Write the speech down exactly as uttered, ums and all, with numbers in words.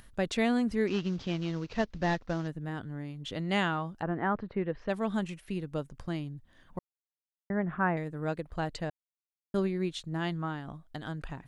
By trailing through Egan Canyon, we cut the backbone of the mountain range, and now, at an altitude of several hundred feet above the plain, we're higher and higher the rugged plateau until we reached Nine Mile and Unpacked.